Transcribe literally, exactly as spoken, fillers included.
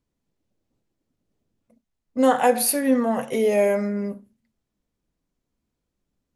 Non, absolument. Et, euh,